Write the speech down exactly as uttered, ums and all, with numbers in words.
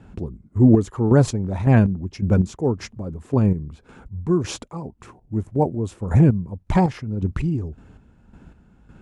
who was caressing the hand which had been scorched by the flames, burst out with what was for him a passionate appeal.